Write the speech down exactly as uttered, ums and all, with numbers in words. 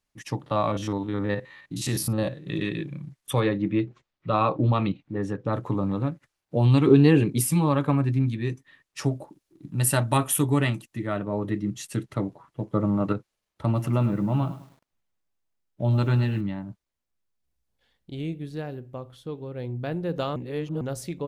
çok daha acı oluyor ve içerisine e, soya gibi daha umami lezzetler kullanıyorlar. Onları öneririm. İsim olarak ama dediğim gibi çok, mesela Bakso Goreng'ti galiba o dediğim çıtır tavuk toplarının adı. Tam hatırlamıyorum ama onları öneririm yani. İyi güzel. Bakso goreng. Ben de daha önce nasi